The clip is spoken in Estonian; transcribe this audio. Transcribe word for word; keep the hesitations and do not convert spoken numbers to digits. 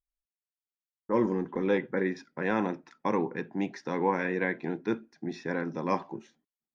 Solvunud kolleeg päris Ayanalt aru, et miks ta kohe ei rääkinud tõtt, misjärel ta lahkus.